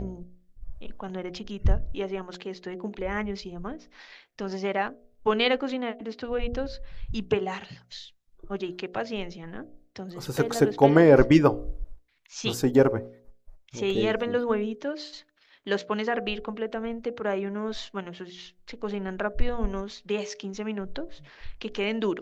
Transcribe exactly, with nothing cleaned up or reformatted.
mm, eh, cuando era chiquita y hacíamos que esto de cumpleaños y demás. Entonces era poner a cocinar estos huevitos y pelarlos. Oye, y qué paciencia, ¿no? O Entonces, sea, se, se pélalos, come pélalos. hervido, no Sí, se hierve. se Ok, hierven los ok. huevitos, los pones a hervir completamente por ahí unos, bueno, esos se cocinan rápido, unos diez quince minutos, que queden duros.